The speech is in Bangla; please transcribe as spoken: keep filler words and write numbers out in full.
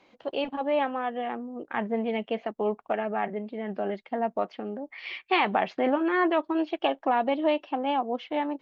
তো এইভাবেই আমার উম, আর্জেন্টিনাকে সাপোর্ট করা বা আর্জেন্টিনার দলের খেলা পছন্দ। হ্যাঁ, বার্সেলোনা যখন সে ক্লাবের হয়ে খেলে অবশ্যই আমি